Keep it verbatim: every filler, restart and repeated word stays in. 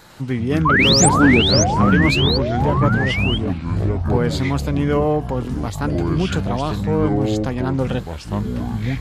Viviendo todo esto. Abrimos en julio, el día cuatro de julio. Pues hemos tenido pues bastante, mucho trabajo, hemos estado llenando el reto.